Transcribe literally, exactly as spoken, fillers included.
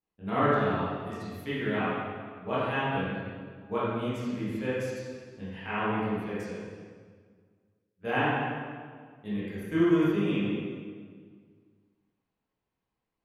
And our job is to figure out what happened, what needs to be fixed, and how we can fix it. That, in a Cthulhu theme,